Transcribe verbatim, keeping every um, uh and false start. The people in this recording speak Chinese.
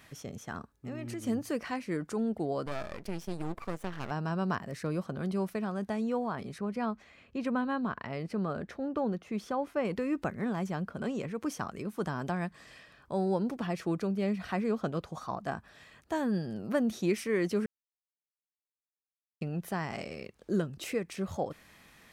现象。因为之前最开始中国的这些游客在海外买买买的时候，有很多人就非常的担忧啊，你说这样一直买买买，这么冲动的去消费，对于本人来讲可能也是不小的一个负担啊。当然呃、我们不排除中间还是有很多土豪的，但问题是就是在冷却之后